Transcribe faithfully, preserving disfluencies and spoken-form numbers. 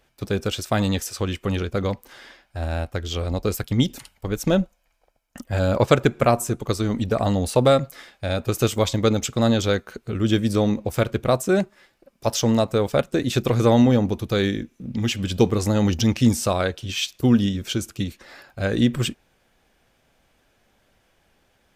Tutaj też jest fajnie, nie chcę schodzić poniżej tego. E, także no to jest taki mit, powiedzmy. E, oferty pracy pokazują idealną osobę. E, to jest też właśnie błędne przekonanie, że jak ludzie widzą oferty pracy, patrzą na te oferty i się trochę załamują, bo tutaj musi być dobra znajomość Jenkinsa, jakichś tooli wszystkich. E, i